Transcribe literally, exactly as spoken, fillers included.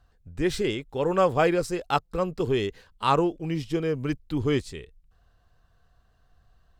দেশে করোনাভাইরাসে আক্রান্ত হয়ে আরও উনিশ জনের মৃত্যু হয়েছে।